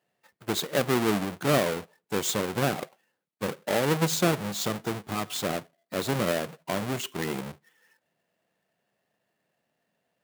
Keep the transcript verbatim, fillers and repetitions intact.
because everywhere you go, they're sold out. But all of a sudden, something pops up as an ad on your screen